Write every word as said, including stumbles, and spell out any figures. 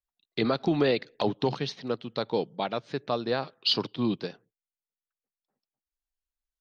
Emakumeek autogestionatutako baratze taldea sortu dute.